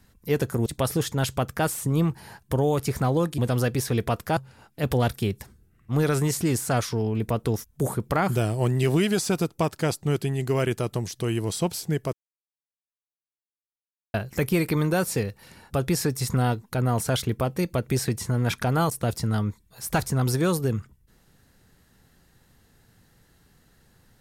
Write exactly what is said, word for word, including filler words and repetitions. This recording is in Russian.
Это круто. Послушать наш подкаст с ним про технологии. Мы там записывали подкаст Apple Arcade. Мы разнесли Сашу Лепоту в пух и прах. Да, он не вывез этот подкаст, но это не говорит о том, что его собственный подкаст. Такие рекомендации. Подписывайтесь на канал Саши Лепоты, подписывайтесь на наш канал, ставьте нам, ставьте нам звезды.